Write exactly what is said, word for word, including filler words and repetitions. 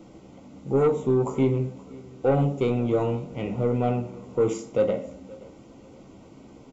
Goh Soo Khim, Ong Keng Yong, and Herman Hochstadt.